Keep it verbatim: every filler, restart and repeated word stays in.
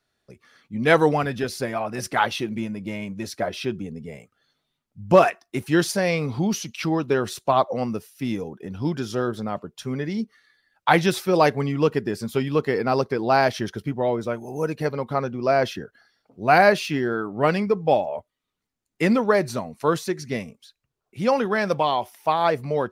You never want to just say, oh, this guy shouldn't be in the game. This guy should be in the game. But if you're saying who secured their spot on the field and who deserves an opportunity, I just feel like when you look at this, and so you look at, and I looked at last year's, because people are always like, well, what did Kevin O'Connell do last year? Last year, running the ball in the red zone, first six games, he only ran the ball five more